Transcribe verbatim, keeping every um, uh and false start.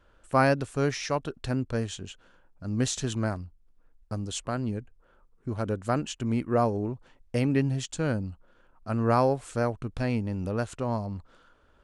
fired the first shot at ten paces, and missed his man, and the Spaniard, who had advanced to meet Raoul, aimed in his turn, and Raoul felt a pain in the left arm.